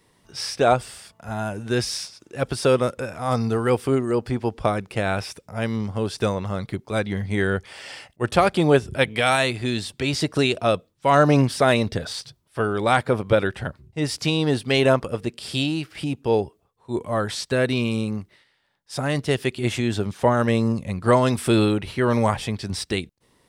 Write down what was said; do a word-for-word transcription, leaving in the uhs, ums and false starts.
stuff. Uh, this episode on the Real Food, Real People podcast. I'm host Dylan Honkoop. Glad you're here. We're talking with a guy who's basically a farming scientist, for lack of a better term. His team is made up of the key people who are studying scientific issues of farming and growing food here in Washington State.